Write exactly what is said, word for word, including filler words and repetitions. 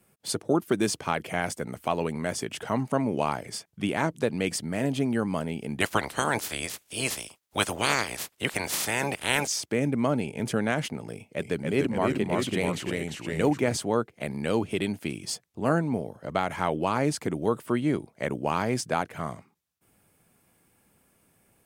Support for this podcast and the following message come from Wise, the app that makes managing your money in different currencies easy. With Wise, you can send and spend money internationally at the at mid-market, the mid-market exchange, exchange rate. No guesswork and no hidden fees. Learn more about how Wise could work for you at wise dot com.